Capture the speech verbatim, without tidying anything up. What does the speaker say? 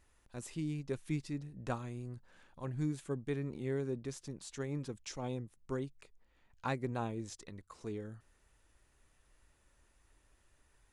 As he, defeated, dying, on whose forbidden ear the distant strains of triumph break, agonized and clear.